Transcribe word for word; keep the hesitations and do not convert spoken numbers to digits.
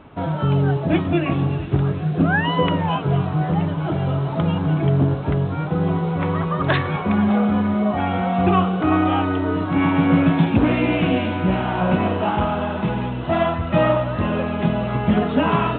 Big finish.